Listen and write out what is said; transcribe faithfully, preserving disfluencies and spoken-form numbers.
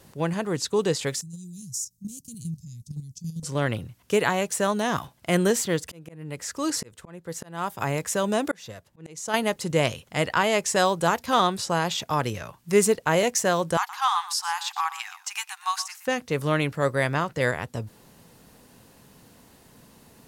one hundred school districts in the U S Make an impact on your child's learning. Get I X L now. And listeners can get an exclusive twenty percent off I X L membership when they sign up today at IXL.com slash audio. Visit IXL.com slash audio to get the most effective learning program out there at the